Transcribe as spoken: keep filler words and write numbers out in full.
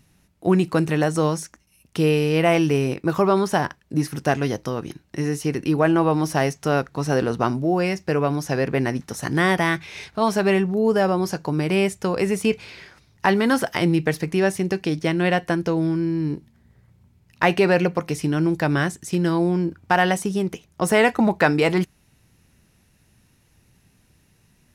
único entre las dos, que era el de mejor vamos a disfrutarlo ya todo bien. Es decir, igual no vamos a esta cosa de los bambúes, pero vamos a ver venaditos Sanara, vamos a ver el Buda, vamos a comer esto. Es decir, al menos en mi perspectiva siento que ya no era tanto un hay que verlo porque si no nunca más, sino un para la siguiente. O sea, era como cambiar el